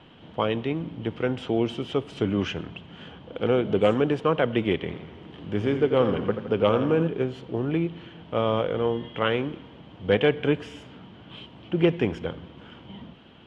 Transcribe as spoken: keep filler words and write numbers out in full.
finding different sources of solutions. You know, the government is not abdicating. This is the government, but the government is only uh, you know trying better tricks to get things done.